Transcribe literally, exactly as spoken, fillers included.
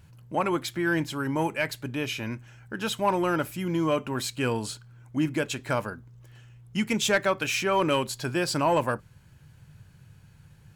Want to experience a remote expedition or just want to learn a few new outdoor skills? We've got you covered. You can check out the show notes to this and all of our